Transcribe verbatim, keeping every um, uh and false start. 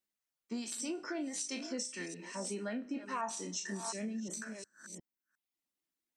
The synchronistic history has a lengthy passage concerning his